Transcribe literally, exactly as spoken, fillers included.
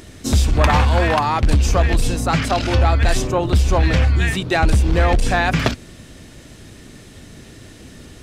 What I owe her, I've been troubled since I tumbled out that stroller strolling easy down this narrow path.